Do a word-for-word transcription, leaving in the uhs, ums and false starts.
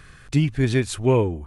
Deep is its woe,